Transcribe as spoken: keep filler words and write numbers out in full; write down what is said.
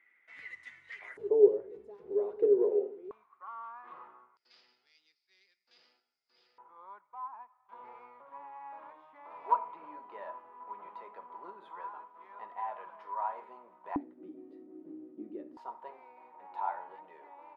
Four, rock and roll. What do you get when you take a blues rhythm and add a driving backbeat? You get something entirely new.